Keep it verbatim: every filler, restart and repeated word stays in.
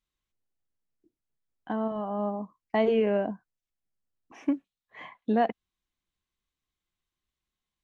اه اه ايوه. لا